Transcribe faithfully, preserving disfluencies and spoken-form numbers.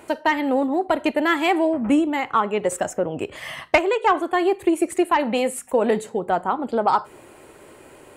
सकता है नोन हो, पर कितना है वो भी मैं आगे डिस्कस करूंगी। पहले क्या होता था, ये three sixty five days college होता था, मतलब आप